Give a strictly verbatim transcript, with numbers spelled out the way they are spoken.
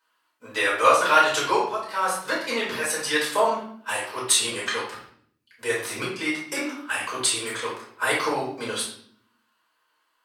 Der Börsenradio To Go Podcast wird Ihnen präsentiert vom Heiko Theme Club. Werden Sie Mitglied im Heiko Theme Club. Heiko-